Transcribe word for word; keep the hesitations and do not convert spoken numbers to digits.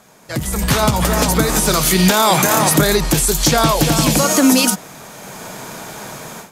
Jak jsem král, sprejte se na finál, sprejte se čau. Život mi